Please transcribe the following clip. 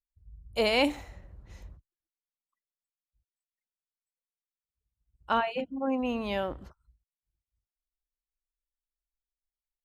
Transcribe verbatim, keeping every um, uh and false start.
Eh, Ay, es muy niño.